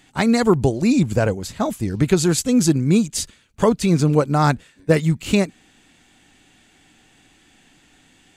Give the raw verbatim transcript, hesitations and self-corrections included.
I never believed that it was healthier because there's things in meats, proteins and whatnot that you can't